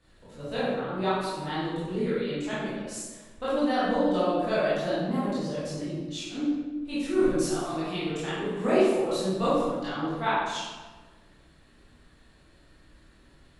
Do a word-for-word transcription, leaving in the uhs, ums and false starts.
For the third round, we opted for Mandel Delirious and Tremulous, but with that bulldog courage that never deserts an Englishman, he threw himself on the Cambridge men with great force, and both went down with a crash.